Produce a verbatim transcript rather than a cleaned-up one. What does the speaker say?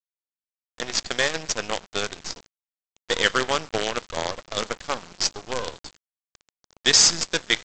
and his commands are not burdensome. For everyone born of God overcomes the world. This is the victory